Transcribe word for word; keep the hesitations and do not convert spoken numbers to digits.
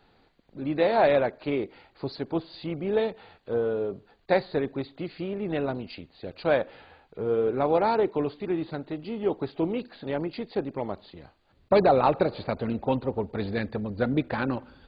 L'idea era che fosse possibile eh, tessere questi fili nell'amicizia, cioè eh, lavorare con lo stile di Sant'Egidio, questo mix di amicizia e diplomazia. Poi dall'altra c'è stato l'incontro col presidente mozambicano